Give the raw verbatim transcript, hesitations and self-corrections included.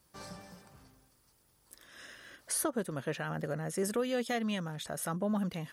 صبحتون بخیر شنوندگان عزیز. رویا کریمی مشت هستم با مهمترین